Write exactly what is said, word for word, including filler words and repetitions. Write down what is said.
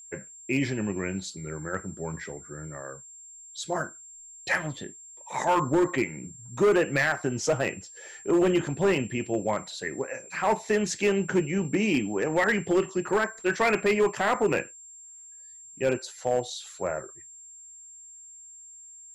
Asian immigrants and their American-born children are smart, talented, hardworking, good at math and science. When you complain, people want to say, how thin-skinned could you be? Why are you politically correct? They're trying to pay you a compliment. Yet it's false flattery.